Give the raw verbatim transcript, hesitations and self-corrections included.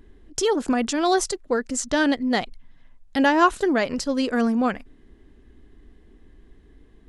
deal with my journalistic work is done at night, and I often write until the early morning.